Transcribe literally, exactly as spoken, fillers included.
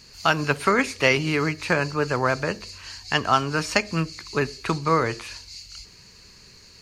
On the first day he returned with a rabbit, and on the second with two birds.